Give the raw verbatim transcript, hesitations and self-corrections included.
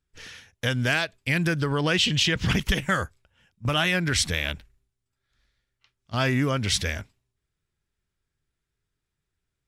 And that ended the relationship right there. But I understand. I, you understand.